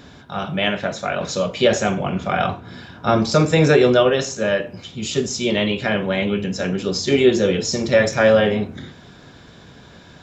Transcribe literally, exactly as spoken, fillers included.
uh, manifest file, so a P S M one file. Um, some things that you'll notice that you should see in any kind of language inside Visual Studio is that we have syntax highlighting.